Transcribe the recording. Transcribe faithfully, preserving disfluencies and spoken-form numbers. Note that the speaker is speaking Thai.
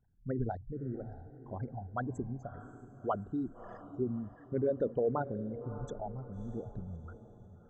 ไม่เป็นไรไม่มีปัญหาขอให้ออกมันจะฝึกนิสัยวันที่คุณเงินเดือนเติบโตมากกว่านี้คุณจะออกมากกว่านี้โดยอัตโนมัติ